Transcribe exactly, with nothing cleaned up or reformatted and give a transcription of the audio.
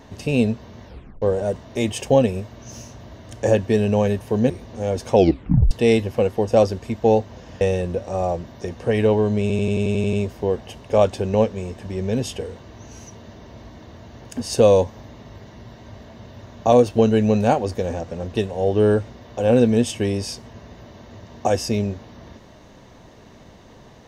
nineteen, or at age twenty, I had been anointed for ministry. I was called on stage in front of four thousand people, and um, they prayed over me for God to anoint me to be a minister. So I was wondering when that was going to happen. I'm getting older. And out of the ministries, I seem